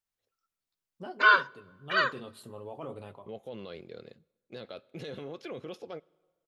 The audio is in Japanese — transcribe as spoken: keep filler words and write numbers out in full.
な、何言ってんの何言ってんのって言っても分かるわけないか。わかんないんだよね。なんか、もちろんフロストバンク